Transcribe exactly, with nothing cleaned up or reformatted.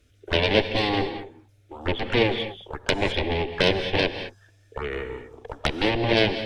La verdad que nosotros estamos en evidencia eh, la pandemia.